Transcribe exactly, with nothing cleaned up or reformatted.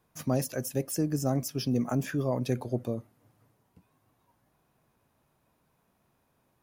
Meist als Wechselgesang zwischen dem Anführer und der Gruppe.